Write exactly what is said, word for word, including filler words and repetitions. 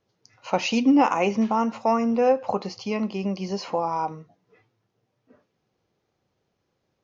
Verschiedene Eisenbahnfreunde protestieren gegen dieses Vorhaben.